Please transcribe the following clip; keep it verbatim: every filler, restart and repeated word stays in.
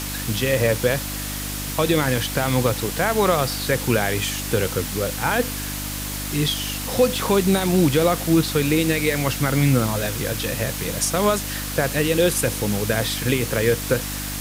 dzsehebe hagyományos támogató tábora, az szekuláris törökökből állt, és hogy, hogy nem úgy alakult, hogy lényegében most már minden a Levi a dzsehebére szavaz, tehát egy ilyen összefonódás létrejött